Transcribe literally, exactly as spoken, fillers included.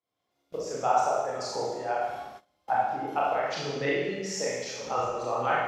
Você basta apenas copiar aqui a partir do meio do incêndio. Nós vamos lá no